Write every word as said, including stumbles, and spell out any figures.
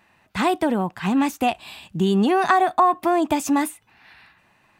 タイトルを変えましてリニューアルオープンいたします。